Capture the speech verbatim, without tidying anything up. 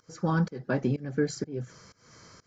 was wanted by the University of